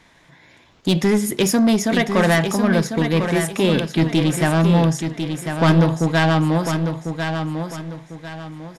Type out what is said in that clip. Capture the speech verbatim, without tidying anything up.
Y entonces eso me hizo recordar como los juguetes que, que utilizábamos que, que utilizábamos cuando jugábamos, cuando jugábamos, cuando jugábamos.